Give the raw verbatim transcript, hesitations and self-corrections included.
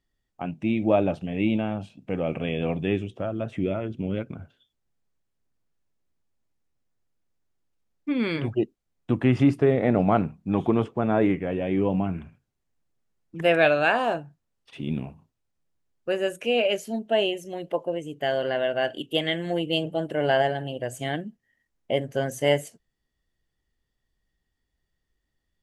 Antigua, las Medinas, pero alrededor de eso están las ciudades modernas. ¿Tú Hmm, qué, tú qué hiciste en Oman? No conozco a nadie que haya ido a Oman. de verdad. Sí, no. Pues es que es un país muy poco visitado, la verdad, y tienen muy bien controlada la migración. Entonces,